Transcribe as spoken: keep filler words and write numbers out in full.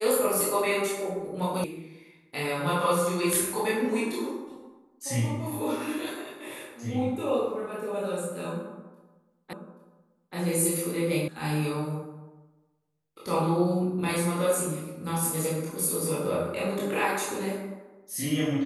Deus pra você comer, tipo, uma é, uma dose de whey, você tem que comer muito. Sim. Sim. Muito louco pra bater uma dose, então. Às vezes eu fico devendo, aí eu tomo mais uma dosinha. Nossa, mas é muito gostoso, eu adoro. É muito prático, né? Sim, é muito